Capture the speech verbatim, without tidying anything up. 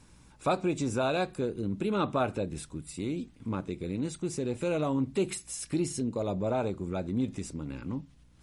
Fac precizarea că în prima parte a discuției, Matei Călinescu se referă la un text scris în colaborare cu Vladimir Tismăneanu,